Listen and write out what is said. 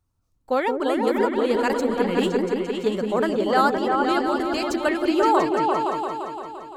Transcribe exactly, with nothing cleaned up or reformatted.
குழம்புல எவ்வளவு புளிய கரைச்சு ஊத்துனடி? எங்க குடல் எல்லாத்தையும் புளிய போட்டு தேய்ச்சு கழுவுறியோ?